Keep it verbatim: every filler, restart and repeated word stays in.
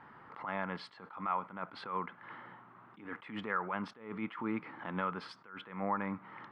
plan is to come out with an episode either Tuesday or Wednesday of each week. I know this is Thursday morning.